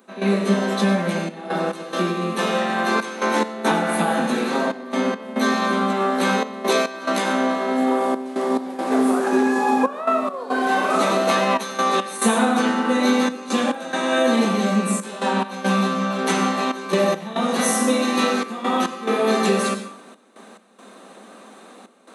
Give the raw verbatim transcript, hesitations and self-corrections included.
You don't turn me out to be. I'm finally home. Someday a journey inside that helps me conquer this.